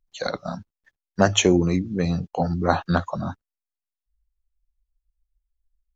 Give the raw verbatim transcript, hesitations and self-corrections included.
کردم من چگونگی به این قوم رحم نکنم.